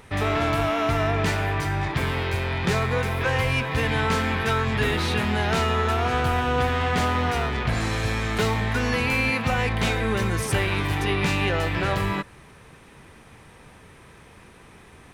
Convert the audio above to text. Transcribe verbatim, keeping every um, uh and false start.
Your good faith in unconditional love. Don't believe like you in the safety of numbers.